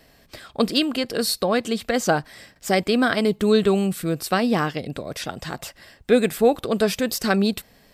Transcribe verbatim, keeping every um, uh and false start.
Und ihm geht es deutlich besser, seitdem er eine Duldung für zwei Jahre in Deutschland hat. Birgit Vogt unterstützt Hamid